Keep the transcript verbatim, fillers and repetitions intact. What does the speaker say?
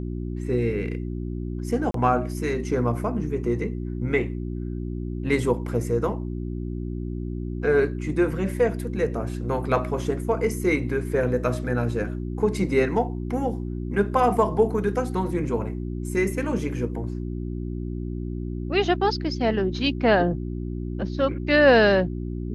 C'est, c'est normal, c'est, tu es ma femme, je vais t'aider. Mais les jours précédents, euh, tu devrais faire toutes les tâches. Donc la prochaine fois, essaye de faire les tâches ménagères quotidiennement pour ne pas avoir beaucoup de tâches dans une journée. C'est, c'est logique, je pense. Oui, je pense que c'est logique, euh, sauf que euh,